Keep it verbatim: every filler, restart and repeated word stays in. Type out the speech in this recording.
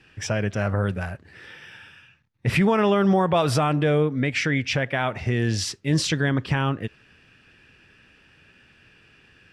Excited to have heard that. If you want to learn more about Zondo, make sure you check out his Instagram account.